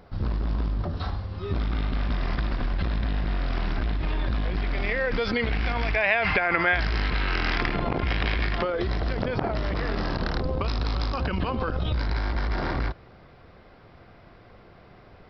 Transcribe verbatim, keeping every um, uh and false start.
As you can hear, it doesn't even sound like I have Dynamax. But you can check this out right here. Busted my fucking bumper.